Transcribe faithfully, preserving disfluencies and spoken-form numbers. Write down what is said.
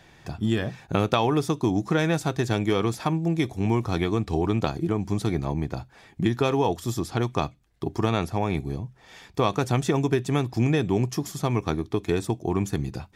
예. 어, 따올라서 그 우크라이나 사태 장기화로 삼 분기 곡물 가격은 더 오른다 이런 분석이 나옵니다. 밀가루와 옥수수, 사료값 또 불안한 상황이고요. 또 아까 잠시 언급했지만 국내 농축수산물 가격도 계속 오름세입니다.